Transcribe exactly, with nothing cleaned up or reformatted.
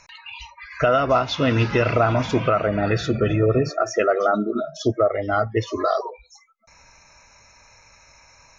Cada vaso emite ramas suprarrenales superiores hacia la glándula suprarrenal de su lado.